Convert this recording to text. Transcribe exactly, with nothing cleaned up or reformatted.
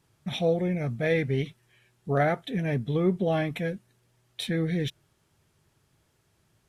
Holding a baby wrapped in a blue blanket to his